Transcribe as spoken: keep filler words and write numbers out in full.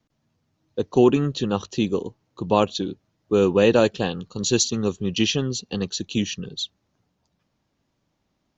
According to Nachtigal, Kubartu were a Wadai clan consisting of magicians and executioners.